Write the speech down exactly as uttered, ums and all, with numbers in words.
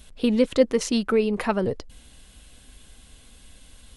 He lifted the sea green coverlet.